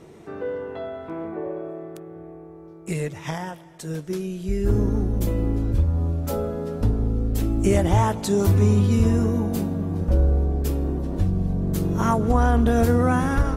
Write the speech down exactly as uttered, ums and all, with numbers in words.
It had to be you. It had to be you. I wandered around